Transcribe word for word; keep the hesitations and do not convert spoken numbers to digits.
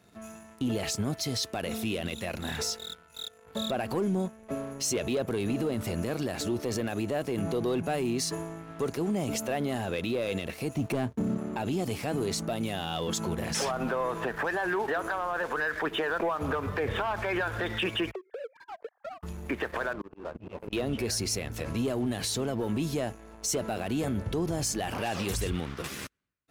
y las noches parecían eternas. Para colmo, se había prohibido encender las luces de Navidad en todo el país porque una extraña avería energética había dejado España a oscuras. Cuando se fue la luz, yo acababa de poner puchero cuando empezó aquello a hacer chichi y se fue la luz. Decían que si se encendía una sola bombilla, se apagarían todas las radios del mundo.